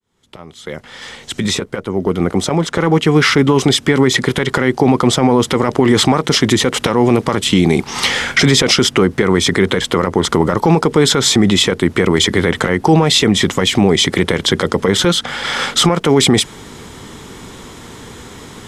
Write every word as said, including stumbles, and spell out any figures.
Станция. С пятьдесят пятого года на комсомольской работе высшая должность первый секретарь крайкома комсомола Ставрополья, с марта шестьдесят второго на партийный. шестьдесят шестой первый секретарь Ставропольского горкома КПСС, семидесятый первый секретарь крайкома, семьдесят восьмой секретарь ЦК КПСС, с марта восемьдесят